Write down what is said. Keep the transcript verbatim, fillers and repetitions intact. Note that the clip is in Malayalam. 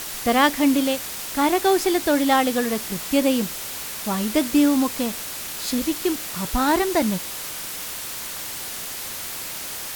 ഉത്തരാഖണ്ഡിലെ കരകൗശലത്തൊഴിലാളികളുടെ കൃത്യതയും വൈദഗ്ധ്യവുമൊക്കെ ശരിക്കും അപാരം തന്നെ.